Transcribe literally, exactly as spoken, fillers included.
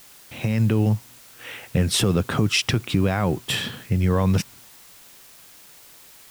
handle. And so the coach took you out and you're on the